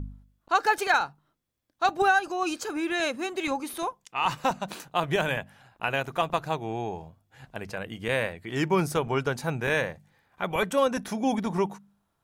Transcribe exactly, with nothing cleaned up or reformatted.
아 깜짝이야. 아 뭐야 이거 이 차 왜 이래? 회원들이 여기 있어? 아, 아 미안해. 아 내가 또 깜빡하고. 아니 있잖아 이게 그 일본서 몰던 차인데 아 멀쩡한데 두고 오기도 그렇고